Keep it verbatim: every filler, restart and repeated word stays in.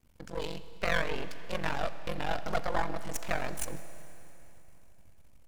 buried in a, in a, like along with his parents.